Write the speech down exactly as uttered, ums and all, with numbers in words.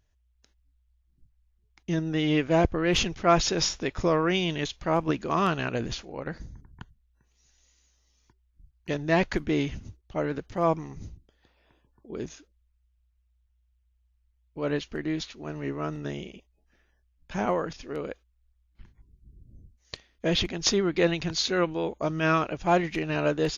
In the evaporation process, the chlorine is probably gone out of this water. And that could be part of the problem with what is produced when we run the power through it. As you can see, we're getting a considerable amount of hydrogen out of this